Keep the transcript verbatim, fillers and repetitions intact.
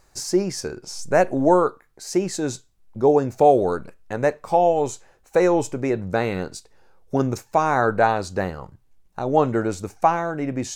ceases. That work ceases going forward, and that cause fails to be advanced when the fire dies down. I wonder, does the fire need to be